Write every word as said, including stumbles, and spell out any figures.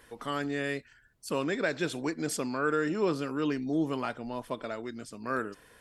Kanye. So a nigga that just witnessed a murder, he wasn't really moving like a motherfucker that witnessed a murder.